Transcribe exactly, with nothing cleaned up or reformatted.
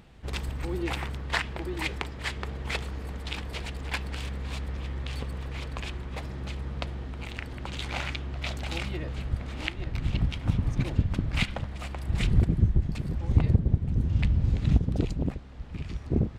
Powinien. Powinien. Powinien. Powinien. Let's go. Powinien.